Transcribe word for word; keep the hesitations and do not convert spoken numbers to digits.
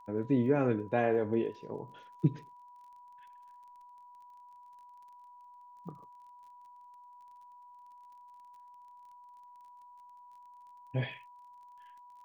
在自己院子里待着不也行吗？哎，